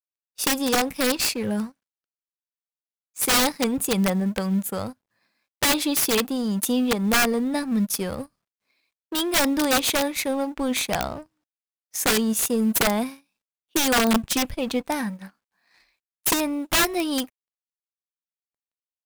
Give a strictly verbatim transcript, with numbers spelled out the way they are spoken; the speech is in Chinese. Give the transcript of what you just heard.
学姐要开始了。虽然很简单的动作，但是学弟已经忍耐了那么久，敏感度也上升了不少，所以现在欲望支配着大脑，简单的一